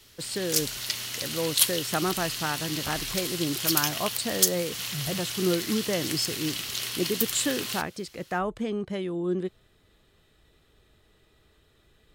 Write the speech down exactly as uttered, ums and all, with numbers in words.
Vores samarbejdspartner, det radikale Venstre, meget optaget af, at der skulle noget uddannelse ind. Men det betød faktisk, at dagpengeperioden